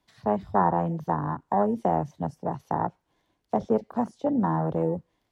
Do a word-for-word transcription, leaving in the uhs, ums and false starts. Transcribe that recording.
dechrau chwarae'n dda oedd e wythnos diwethaf, felly'r cwestiwn mawr yw,